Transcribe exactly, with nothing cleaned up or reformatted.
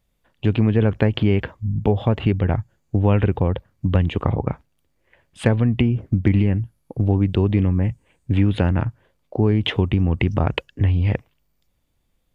जो कि मुझे लगता है कि एक बहुत ही बड़ा वर्ल्ड रिकॉर्ड बन चुका होगा। सेवेंटी बिलियन वो भी दो दिनों में व्यूज़ आना कोई छोटी मोटी बात नहीं है।